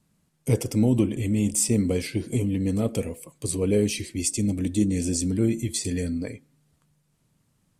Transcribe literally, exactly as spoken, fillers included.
Этот модуль имеет семь больших иллюминаторов, позволяющих вести наблюдение за Землей и Вселенной.